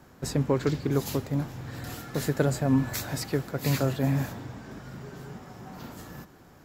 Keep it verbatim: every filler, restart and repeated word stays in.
Simple चूड़ी की look होती है ना, उसी तरह से हम इसकी कटिंग कर रहे हैं।